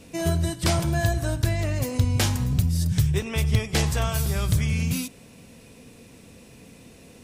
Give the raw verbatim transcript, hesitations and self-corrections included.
Hear the drum and the bass, it make you get on your feet.